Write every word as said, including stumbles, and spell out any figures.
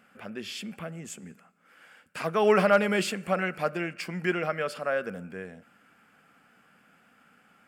반드시 심판이 있습니다. 다가올 하나님의 심판을 받을 준비를 하며 살아야 되는데